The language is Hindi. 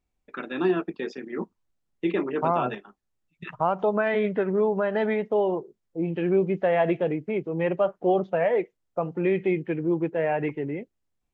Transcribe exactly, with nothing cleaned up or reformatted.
कर देना या फिर कैसे भी हो, ठीक है, मुझे बता हाँ देना। ठीक है। हाँ, तो मैं इंटरव्यू मैंने भी तो इंटरव्यू की तैयारी करी थी, तो मेरे पास कोर्स है एक कंप्लीट इंटरव्यू की तैयारी के लिए।